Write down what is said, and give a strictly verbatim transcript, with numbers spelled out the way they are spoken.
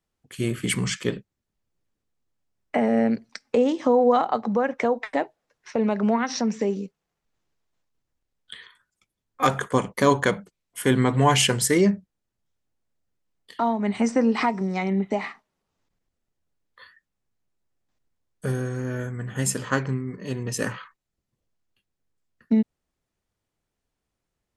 اوكي، مفيش مشكلة. آم، ايه هو اكبر كوكب في المجموعة الشمسية؟ اكبر كوكب في المجموعة الشمسية؟ اه، من حيث الحجم يعني المساحة. آه من حيث الحجم المساحة.